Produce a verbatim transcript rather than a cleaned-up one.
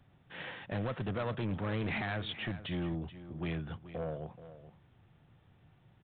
and what the developing brain has to do with all.